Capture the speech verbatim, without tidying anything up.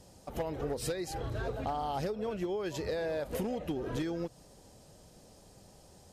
Falando com vocês, a reunião de hoje é fruto de um